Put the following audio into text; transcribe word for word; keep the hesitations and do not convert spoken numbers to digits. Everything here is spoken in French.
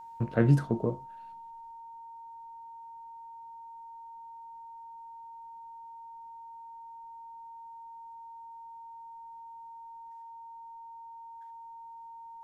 contre la vitre, quoi.